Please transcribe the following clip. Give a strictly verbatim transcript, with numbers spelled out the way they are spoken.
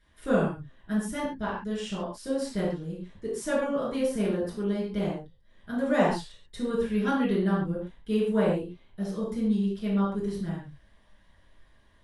firm, and sent back their shots so steadily that several of the assailants were laid dead, and the rest, two or three hundred in number, gave way as Ottigny came up with his men.